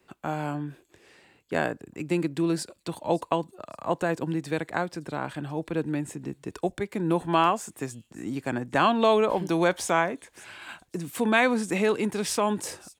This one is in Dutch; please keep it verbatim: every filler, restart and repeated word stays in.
Ehm, ja, ik denk het doel is toch ook al, altijd om dit werk uit te dragen en hopen dat mensen dit, dit oppikken. Nogmaals, het is, je kan het downloaden op de website. Het- Voor mij was het heel interessant